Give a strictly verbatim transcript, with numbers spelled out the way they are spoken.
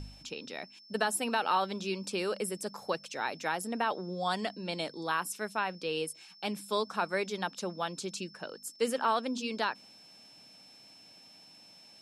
changer. The best thing about Olive and June too is it's a quick dry. Dries in about one minute, lasts for five days, and full coverage in up to one to two coats. Visit olive and june dot com.